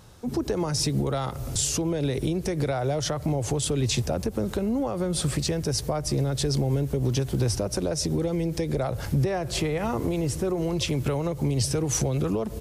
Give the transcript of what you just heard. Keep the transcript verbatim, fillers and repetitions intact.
Nu putem asigura sumele integrale, așa cum au fost solicitate, pentru că nu avem suficiente spații în acest moment pe bugetul de stat să le asigurăm integral. De aceea, Ministerul Muncii împreună cu Ministerul Fondurilor